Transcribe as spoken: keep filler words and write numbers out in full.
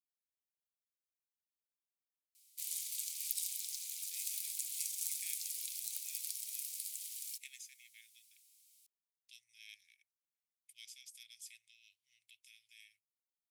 en ese nivel donde, donde puedes estar haciendo un total de